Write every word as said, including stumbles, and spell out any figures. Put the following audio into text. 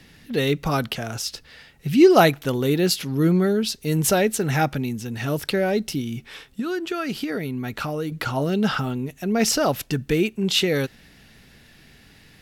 Today podcast. If you like the latest rumors, insights, and happenings in healthcare I T, you'll enjoy hearing my colleague Colin Hung and myself debate and share